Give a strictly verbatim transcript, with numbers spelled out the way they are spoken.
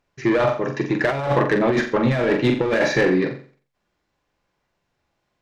ciudad fortificada porque no disponía de equipo de asedio.